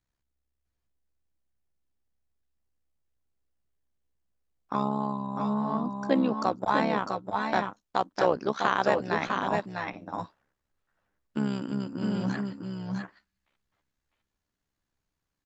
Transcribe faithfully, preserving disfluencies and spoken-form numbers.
อ๋อ ขึ้นอยู่กับว่าอยากแบบตอบโจทย์ลูกค้าแบบไหนแบบไหนเนาะอืมอืมอืมอืมอืม